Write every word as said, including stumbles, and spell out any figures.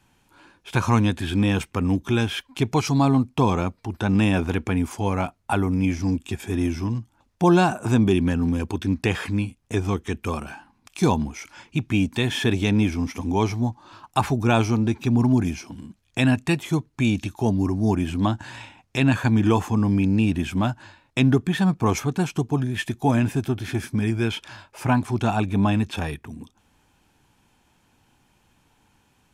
στα χρόνια της νέας πανούκλας και πόσο μάλλον τώρα που τα νέα δρεπανηφόρα αλωνίζουν και θερίζουν, πολλά δεν περιμένουμε από την τέχνη εδώ και τώρα. Κι όμως οι ποιητές σεριανίζουν στον κόσμο αφού γκράζονται και μουρμουρίζουν. Ένα τέτοιο ποιητικό μουρμούρισμα, ένα χαμηλόφωνο μηνύρισμα, εντοπίσαμε πρόσφατα στο πολιτιστικό ένθετο της εφημερίδας Frankfurter Allgemeine Zeitung.